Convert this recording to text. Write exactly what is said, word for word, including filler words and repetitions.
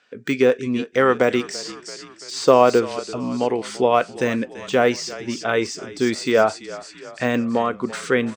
bigger in the aerobatics side of a model flight than Jace the Ace Ducia and my good friend